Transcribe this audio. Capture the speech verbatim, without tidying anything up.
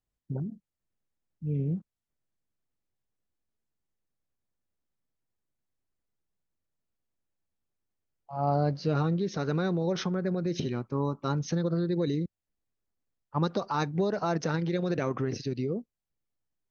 হুম, হুম, আহ জাহাঙ্গীর শাহজাহান ও মোগল সম্রাটের মধ্যে ছিল, তো তানসেনের কথা যদি বলি, আমার তো আকবর আর জাহাঙ্গীরের মধ্যে ডাউট রয়েছে যদিও।